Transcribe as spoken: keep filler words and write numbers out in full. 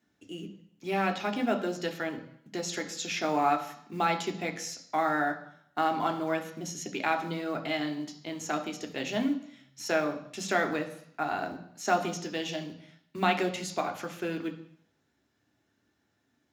E yeah, talking about those different districts to show off, my two picks are, um, on North Mississippi Avenue and in Southeast Division. So, to start with, uh, Southeast Division, my go-to spot for food would